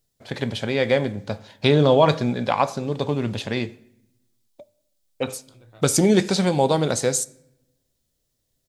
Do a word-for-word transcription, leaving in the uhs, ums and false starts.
فكر البشريه جامد انت. هي اللي نورت ان إن عطت النور ده كله للبشريه. بس عندك حق. بس مين اللي اكتشف الموضوع من الاساس؟